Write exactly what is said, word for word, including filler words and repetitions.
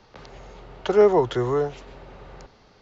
тревел тв